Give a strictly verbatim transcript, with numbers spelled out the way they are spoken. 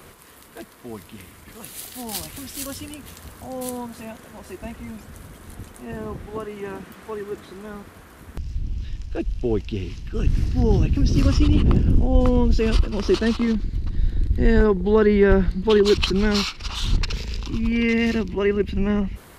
Good boy, Gabe. Good boy. Come see, let's see me. Oh, I'm saying, I'll say thank you. Yeah, bloody, uh, bloody lips and mouth. Good boy, Gabe. Good boy. Come see, let's see me. Oh, I'm saying, I'll say thank you. Yeah, bloody, uh, bloody lips and mouth. Yeah, the bloody lips and mouth.